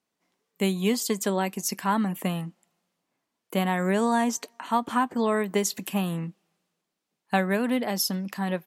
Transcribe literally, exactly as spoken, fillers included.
They used it like it's a common thing. Then I realized how popular this became. I wrote it as some kind of